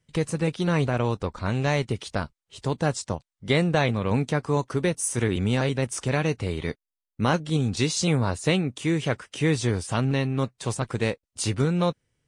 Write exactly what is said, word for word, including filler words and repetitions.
決できないだろうと考えてきた人たちと現代の論客を区別する意味合いで付けられている。マッギン自身はせんきゅうひゃくきゅうじゅうさんねんの著作で自分の